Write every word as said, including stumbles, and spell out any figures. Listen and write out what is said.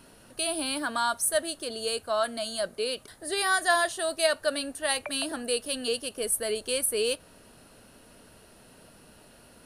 के हैं हम आप सभी के लिए एक और नई अपडेट। जी हाँ, जहाँ शो के अपकमिंग ट्रैक में हम देखेंगे कि किस तरीके से